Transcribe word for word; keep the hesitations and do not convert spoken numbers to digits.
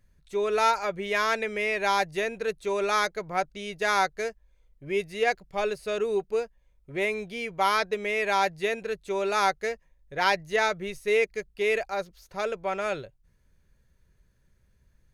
चोला अभियानमे राजेन्द्र चोलाक भतीजाक विजयक फलस्वरूप वेङ्गी बादमे राजेन्द्र चोलाक राज्याभिषेक केर स्थल बनल।